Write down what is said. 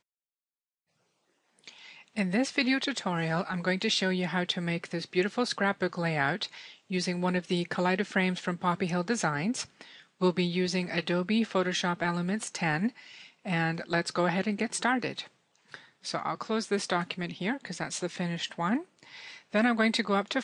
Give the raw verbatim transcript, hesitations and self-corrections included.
In this video tutorial, I'm going to show you how to make this beautiful scrapbook layout using one of the Kaleido frames from Poppy Hill Designs. We'll be using Adobe Photoshop Elements ten, and let's go ahead and get started. So I'll close this document here because that's the finished one. Then I'm going to go up to